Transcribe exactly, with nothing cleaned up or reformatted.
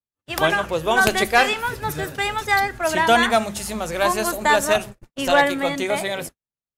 Y bueno, bueno, pues vamos a checar. Nos despedimos ya del programa. Sintónica, muchísimas gracias. Un, Un placer estar aquí contigo, señores.